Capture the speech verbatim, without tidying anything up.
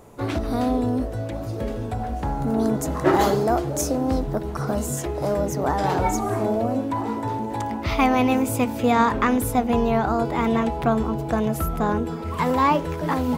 Home means a lot to me because it was where I was born. Hi, my name is Sophia. I'm seven years old and I'm from Afghanistan. I like um,